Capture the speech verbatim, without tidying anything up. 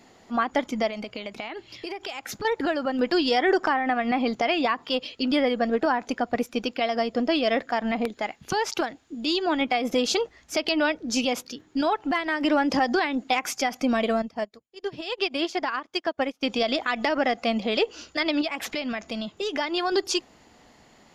ಮಾತಾಡ್ತಿದ್ದಾರೆ ಅಂತ ಕೇಳಿದ್ರೆ ಇದಕ್ಕೆ ಎಕ್ಸ್ಪರ್ಟ್ಗಳು ಬಂದ್ಬಿಟ್ಟು ಎರಡು ಕಾರಣವನ್ನ ಹೇಳ್ತಾರೆ ಯಾಕೆ ಇಂಡಿಯಾದಲ್ಲಿ ಬಂದ್ಬಿಟ್ಟು ಆರ್ಥಿಕ ಪರಿಸ್ಥಿತಿ ಕೆಳಗಾಯಿತು ಅಂತ ಎರಡು ಕಾರಣ ಹೇಳ್ತಾರೆ. First one demonetisation, second one G S T. Note ban ಆಗಿರುವಂತಹದ್ದು and tax ಜಾಸ್ತಿ ಮಾಡಿರುವಂತಹದ್ದು. ಇದು ಹೇಗೆ ದೇಶದ ಆರ್ಥಿಕ ಪರಿಸ್ಥಿತಿಯಲ್ಲಿ ಅಡ್ಡ ಬರುತ್ತೆ ಅಂತ ಹೇಳಿ ನಾನು ನಿಮಗೆ ಎಕ್ಸ್ಪ್ಲೇನ್ ಮಾಡ್ತೀನಿ. ಈಗ ನೀವೊಂದು ಚಿಕ್ಕ